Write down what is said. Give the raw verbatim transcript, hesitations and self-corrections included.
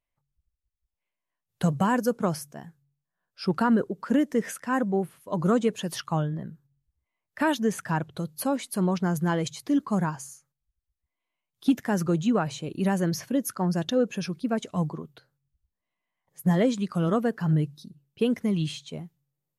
To bardzo proste. Szukamy ukrytych skarbów w ogrodzie przedszkolnym. Każdy skarb to coś, co można znaleźć tylko raz. Kitka zgodziła się i razem z Frycką zaczęły przeszukiwać ogród. Znaleźli kolorowe kamyki, piękne liście